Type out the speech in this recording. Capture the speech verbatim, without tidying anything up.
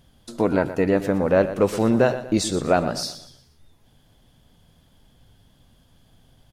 por la arteria femoral profunda y sus ramas.